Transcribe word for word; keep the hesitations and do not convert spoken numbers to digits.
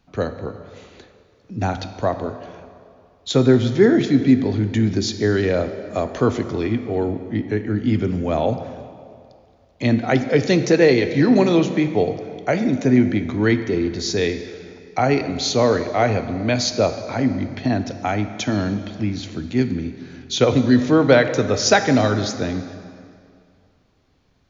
proper, not proper. So there's very few people who do this area uh, perfectly or, or even well. And I, I think today, if you're one of those people, I think today would be a great day to say, I am sorry, I have messed up, I repent, I turn, please forgive me. So refer back to the second hardest thing,